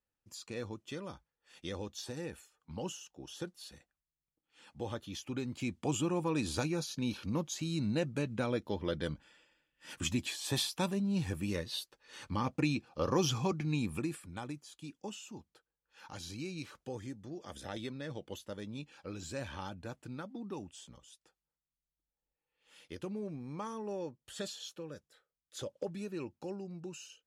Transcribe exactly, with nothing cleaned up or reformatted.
lidského těla, jeho cév, mozku, srdce. Bohatí studenti pozorovali za jasných nocí nebe dalekohledem. Vždyť sestavení hvězd má prý rozhodný vliv na lidský osud a z jejich pohybu a vzájemného postavení lze hádat na budoucnost. Je tomu málo přes sto let, co objevil Kolumbus